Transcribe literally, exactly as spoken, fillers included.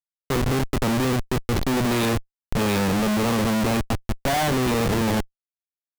también es posible eh, elaborar un